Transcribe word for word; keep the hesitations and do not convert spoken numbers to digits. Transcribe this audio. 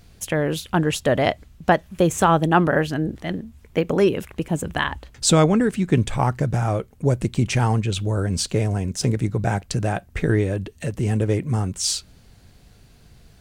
investors understood it, but they saw the numbers and, and they believed because of that. So I wonder if you can talk about what the key challenges were in scaling. Think if you go back to that period at the end of eight months.